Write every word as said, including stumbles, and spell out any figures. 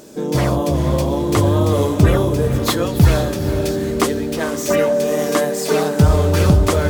Whoa, whoa, moving too fast. It be kinda sick, man, that's why I don't do work.